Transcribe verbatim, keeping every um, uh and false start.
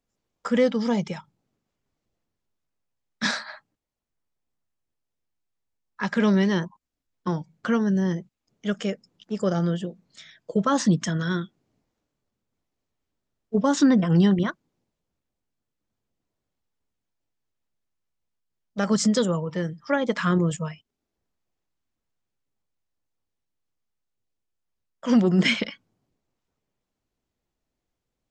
그래도 후라이드야. 아, 그러면은, 어, 그러면은, 이렇게, 이거 나눠줘. 고바순 있잖아. 고바순은 양념이야? 나 그거 진짜 좋아하거든. 후라이드 다음으로 좋아해. 그럼 뭔데?